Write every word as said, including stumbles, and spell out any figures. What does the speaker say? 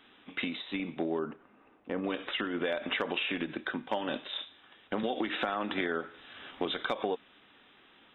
P C board and went through that and troubleshooted the components. And what we found here was a couple of